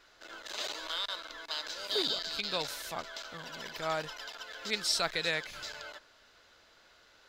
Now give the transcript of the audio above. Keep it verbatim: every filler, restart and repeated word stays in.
You can go fuck. Oh my god. You can suck a dick.